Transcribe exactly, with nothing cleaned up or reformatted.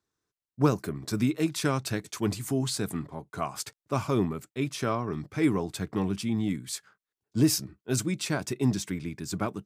Welcome to the H R Tech twenty-four seven podcast, the home of H R and payroll technology news. Listen as we chat to industry leaders about the